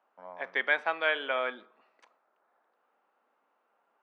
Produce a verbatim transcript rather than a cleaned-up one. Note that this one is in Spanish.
No. Estoy pensando en lo...